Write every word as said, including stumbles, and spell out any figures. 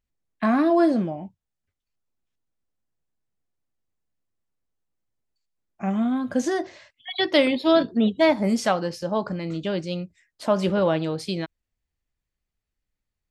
啊？为什么啊？可是那就等于说你在很小的时候，可能你就已经超级会玩游戏呢。